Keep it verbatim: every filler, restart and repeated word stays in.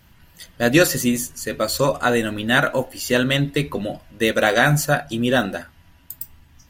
La diócesis se pasó a denominar oficialmente como de Braganza y Miranda.